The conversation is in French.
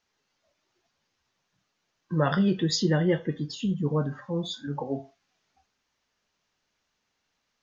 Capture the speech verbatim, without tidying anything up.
Marie est aussi l'arrière-petite-fille du roi de France le Gros.